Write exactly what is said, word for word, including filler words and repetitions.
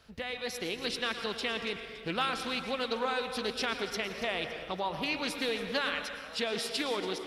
Davis, the English national champion, who last week won on the road to the Trafford ten K, and while he was doing that, Joe Stewart was